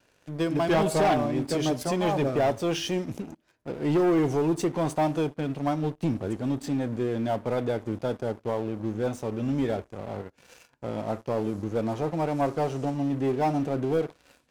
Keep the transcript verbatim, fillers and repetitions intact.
de, de mai mulți ani, și ține de piață și e o evoluție constantă pentru mai mult timp, adică nu ține de, neapărat de activitatea actualului guvern sau de numirea actualului guvern. Așa cum a remarcat și domnul Midegan, într-adevăr,